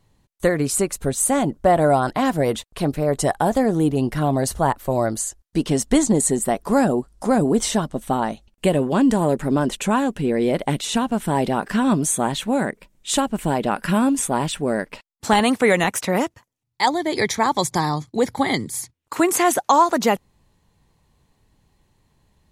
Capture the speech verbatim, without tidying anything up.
thirty-six percent better on average compared to other leading commerce platforms. Because businesses that grow, grow with Shopify. Get a one dollar per month trial period at shopify.com slash work. Shopify.com slash work. Planning for your next trip? Elevate your travel style with Quince. Quince has all the jet...